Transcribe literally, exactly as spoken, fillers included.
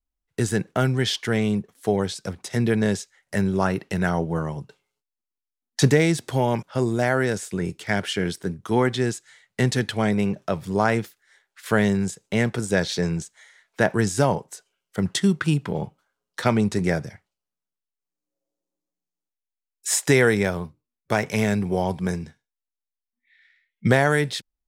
is an unrestrained force of tenderness and light in our world. Today's poem hilariously captures the gorgeous intertwining of life, friends, and possessions that results from two people coming together. Stereo by Anne Waldman. Marriage